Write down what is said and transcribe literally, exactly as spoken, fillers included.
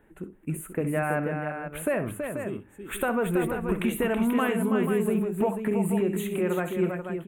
E se calhar, percebes? Percebes? Gostava de ver, porque isto era mais uma vez a hipocrisia de esquerda aqui.